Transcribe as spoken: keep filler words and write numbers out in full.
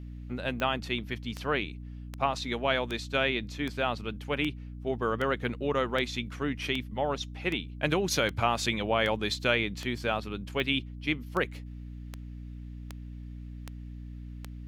and nineteen fifty-three. Passing away on this day in two thousand twenty, former American auto racing crew chief Morris Petty. And also passing away on this day in two thousand twenty, Jim Frick.